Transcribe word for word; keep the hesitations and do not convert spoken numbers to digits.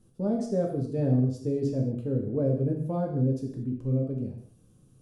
Flagstaff was down, the stays had been carried away, but in five minutes it could be put up again.